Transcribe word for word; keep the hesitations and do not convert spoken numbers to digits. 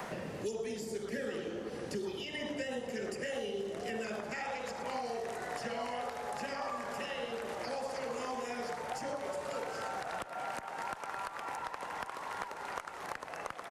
will be superior to anything contained in a package called John, John McCain, also known as George Bush.